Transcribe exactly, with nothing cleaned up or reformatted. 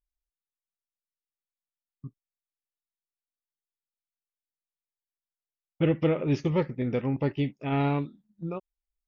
Pero, pero, disculpa que te interrumpa aquí. Ah, no.